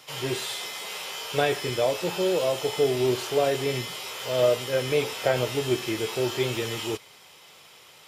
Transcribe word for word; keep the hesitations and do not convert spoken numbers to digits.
this knife in the alcohol, alcohol will slide in, uh, make kind of lubricate the whole thing, and it will